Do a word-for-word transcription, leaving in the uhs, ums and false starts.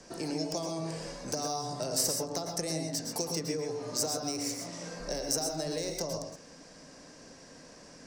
In upam, da se bo ta trend, kot je bil zadnjih, zadnje leto,